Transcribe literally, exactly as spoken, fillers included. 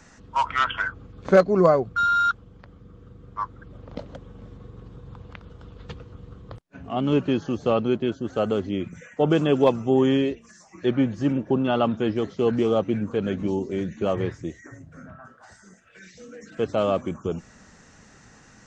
Ok, ok. Fais couloir. On était sous ça, on était sous ça danger. Combien de nègres voyer et puis dis-moi qu'on y a la me fait jonction bien rapide faire nègres et traverser. Fais ça rapide.